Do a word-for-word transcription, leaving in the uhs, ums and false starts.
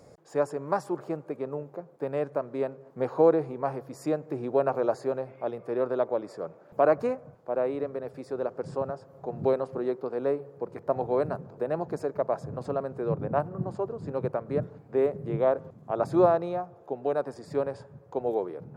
Se hace más urgente que nunca tener también mejores y más eficientes y buenas relaciones al interior de la coalición. ¿Para qué? Para ir en beneficio de las personas con buenos proyectos de ley, porque estamos gobernando. Tenemos que ser capaces no solamente de ordenarnos nosotros, sino que también de llegar a la ciudadanía con buenas decisiones como gobierno.